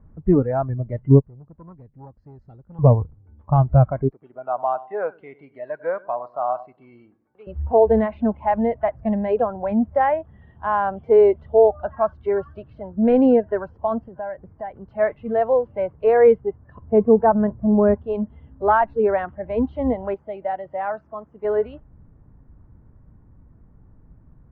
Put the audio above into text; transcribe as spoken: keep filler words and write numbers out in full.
මන්ත්‍රීවරයා මෙම ගැටලුව ප්‍රමුඛතම ගැටලුවක්සේ සලකන බව කාන්තා කටයුතු පිළිබඳ අමාත්‍ය කේටි ගැලග පවසා සිටී. He's called a national cabinet that's going to meet on Wednesday um, to talk across jurisdictions. Many of the responses are at the state and territory levels. There's areas that federal government can work in, largely around prevention, and we see that as our responsibility.